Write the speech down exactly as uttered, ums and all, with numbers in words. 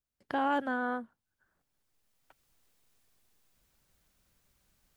까나.